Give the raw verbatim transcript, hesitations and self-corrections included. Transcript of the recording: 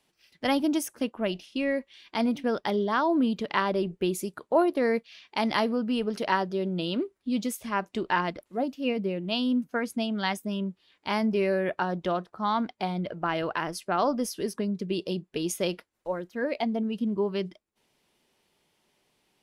then I can just click right here and it will allow me to add a basic order, and I will be able to add their name. You just have to add right here their name, first name, last name, and their uh, .com and bio as well. This is going to be a basic order, and then we can go with